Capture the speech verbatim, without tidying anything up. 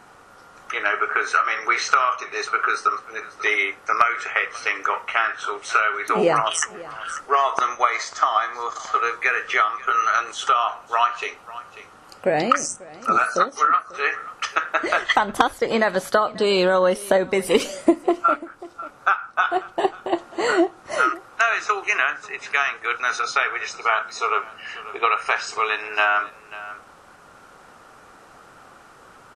You know, because, I mean, we started this because the the, the Motorhead thing got cancelled, so we thought yeah. rather, yeah. rather than waste time, we'll sort of get a jump and, and start writing. Great. So that's, that's what we're up to. Fantastic. You never stop, do you? You're always so busy. No, it's all, you know, it's, it's going good, and as I say, we're just about sort of, we've got a festival in... Um,